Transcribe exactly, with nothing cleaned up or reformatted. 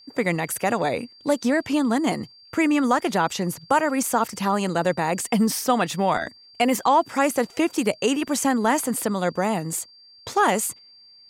for your next getaway, like European linen, premium luggage options, buttery soft Italian leather bags, and so much more. And is all priced at fifty to eighty percent less than similar brands. Plus,